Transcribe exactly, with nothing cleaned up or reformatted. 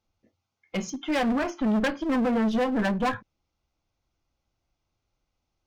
est située à l'ouest du bâtiment voyageurs de la gare.